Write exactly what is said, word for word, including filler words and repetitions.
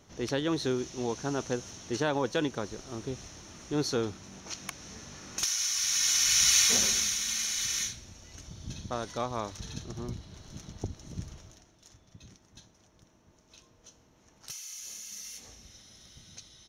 等一下用手，我看他拍。等一下我叫你搞就 OK， 用手把它搞好，嗯哼。